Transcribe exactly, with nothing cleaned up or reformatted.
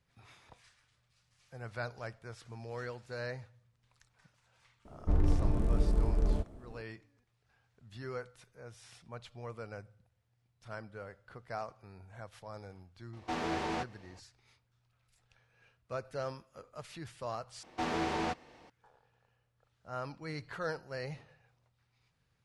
an event like this, Memorial Day. Uh, some of us don't really view it as much more than a time to cook out and have fun and do activities. But um, a, a few thoughts. Um, we currently